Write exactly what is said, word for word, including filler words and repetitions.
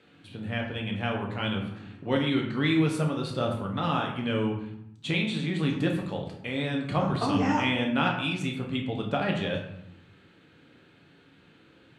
It's been happening and how we're kind of, whether you agree with some of the stuff or not, you know, change is usually difficult and cumbersome oh, yeah. and not easy for people to digest.